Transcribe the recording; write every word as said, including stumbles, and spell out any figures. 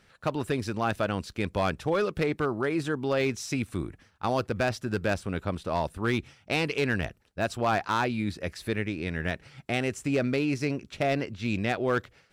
A couple of things in life I don't skimp on. Toilet paper, razor blades, seafood. I want the best of the best when it comes to all three. And internet. That's why I use Xfinity Internet. And it's the amazing ten G network.